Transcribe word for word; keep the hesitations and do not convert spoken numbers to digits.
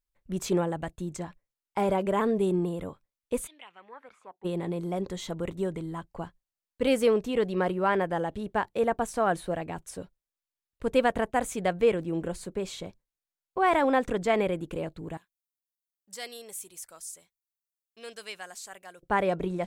vicino alla battigia. Era grande e nero e sembrava muoversi appena nel lento sciabordio dell'acqua. Prese un tiro di marijuana dalla pipa e la passò al suo ragazzo. Poteva trattarsi davvero di un grosso pesce? O era un altro genere di creatura? Janine si riscosse. Non doveva lasciar galoppare a briglia